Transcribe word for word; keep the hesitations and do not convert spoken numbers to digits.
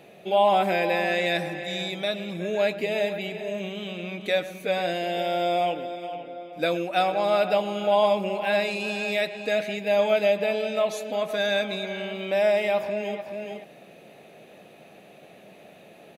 الله لا يهدي من هو كاذب كفار لو أراد الله أن يتخذ ولدا لاصطفى مما يخلق